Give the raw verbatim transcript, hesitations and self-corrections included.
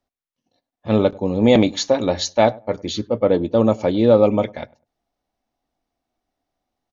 En l'economia mixta, l'Estat participa per evitar una fallida del mercat.